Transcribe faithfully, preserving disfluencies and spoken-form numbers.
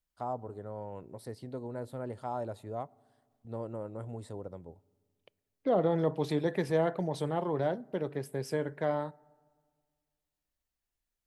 alejada porque no, no sé, siento que una zona alejada de la ciudad no, no, no es muy segura tampoco. Claro, en lo posible que sea como zona rural, pero que esté cerca